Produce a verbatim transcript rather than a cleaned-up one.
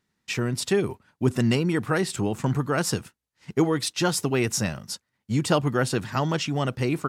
insurance too, with the Name Your Price tool from Progressive. It works just the way it sounds. You tell Progressive how much you want to pay for